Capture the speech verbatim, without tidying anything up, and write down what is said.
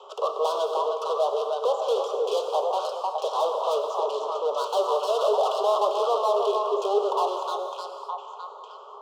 Und lange gar nicht drüber reden. Deswegen sind wir jetzt einfach drei Folgen zu diesem Thema. Also hört euch auch morgen und übermorgen die Episoden an.